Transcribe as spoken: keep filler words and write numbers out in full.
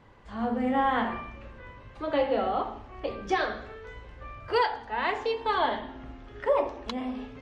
더블아. 뭐 갈게요? 점. 굿. 가시펀. 굿.